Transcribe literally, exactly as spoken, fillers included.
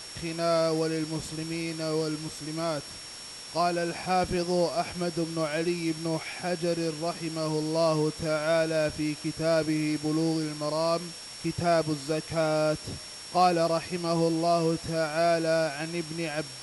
لشيخنا وللمسلمين والمسلمات. قال الحافظ أحمد بن علي بن حجر رحمه الله تعالى في كتابه بلوغ المرام كتاب الزكاة، قال رحمه الله تعالى عن ابن عباس